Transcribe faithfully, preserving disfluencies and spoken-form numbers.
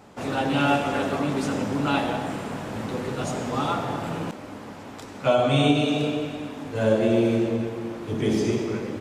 Kiranya proyek ini bisa berguna ya untuk kita semua. Kami dari D P C